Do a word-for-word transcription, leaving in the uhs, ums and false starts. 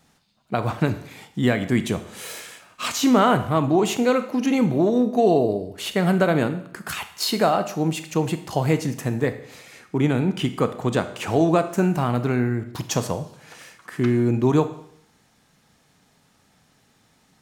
라고 하는 이야기도 있죠. 하지만 무엇인가를 꾸준히 모으고 실행한다면 그 가치가 조금씩 조금씩 더해질 텐데 우리는 기껏 고작 겨우 같은 단어들을 붙여서 그 노력